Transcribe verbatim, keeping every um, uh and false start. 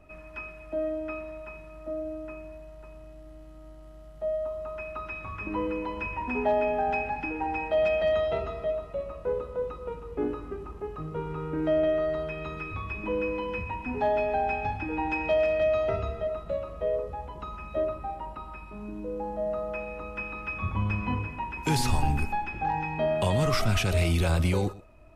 Összhang. A Marosvásárhelyi Rádió